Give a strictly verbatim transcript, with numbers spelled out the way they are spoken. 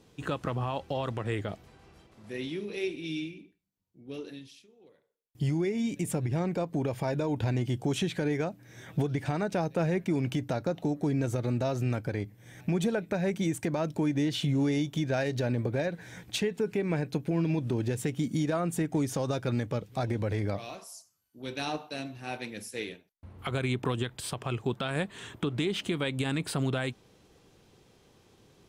का प्रभाव और बढ़ेगा। The U A E will ensure UAE इस अभियान का पूरा फायदा उठाने की कोशिश करेगा। वो दिखाना चाहता है कि उनकी ताकत को कोई नज़रअंदाज न करे। मुझे लगता है कि इसके बाद कोई देश यूएई की राय जाने बगैर क्षेत्र के महत्वपूर्ण मुद्दों जैसे कि ईरान से कोई सौदा करने पर आगे बढ़ेगा। अगर ये प्रोजेक्ट सफल होता है तो देश के वैज्ञानिक समुदाय